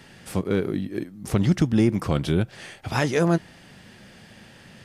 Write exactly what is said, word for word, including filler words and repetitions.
von, äh, von YouTube leben konnte, da war ich irgendwann